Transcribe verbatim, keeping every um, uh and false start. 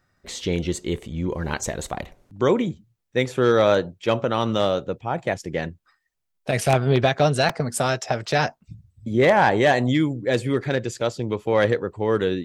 exchanges if you are not satisfied. Brody, thanks for uh, jumping on the, the podcast again. Thanks for having me back on, Zach. I'm excited to have a chat. Yeah, yeah. And you, as we were kind of discussing before I hit record, uh,